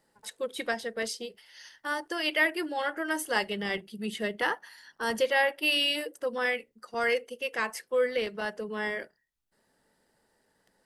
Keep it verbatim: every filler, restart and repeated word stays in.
কাজ করছি পাশাপাশি। আহ, তো এটা আর কি মনোটোনাস লাগে না আর কি বিষয়টা। আহ, যেটা আর কি তোমার ঘরে থেকে কাজ করলে বা তোমার